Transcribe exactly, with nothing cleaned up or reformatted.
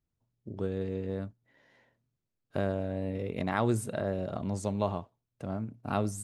و آه يعني عاوز آه انظم لها. تمام، عاوز